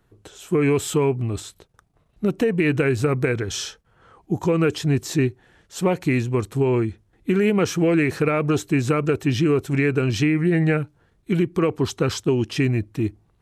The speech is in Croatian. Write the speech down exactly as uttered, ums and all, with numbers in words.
svoju osobnost. Na tebi je da izabereš. U konačnici, svaki izbor tvoj. Ili imaš volje i hrabrosti izabrati život vrijedan življenja, ili propuštaš to učiniti.